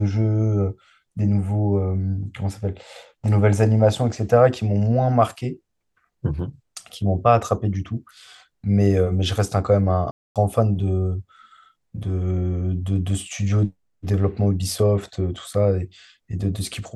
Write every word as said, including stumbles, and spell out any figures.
jeux, des nouveaux, euh, comment ça s'appelle, des nouvelles animations, et cetera, qui m'ont moins marqué, Mhm. qui m'ont pas attrapé du tout. Mais, euh, mais je reste un- quand même un grand fan de, de, de, de studios de développement Ubisoft, euh, tout ça, et, et de, de ce qu'ils proposent.